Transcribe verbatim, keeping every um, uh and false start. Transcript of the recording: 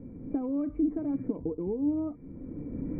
Это очень хорошо. О-о-о.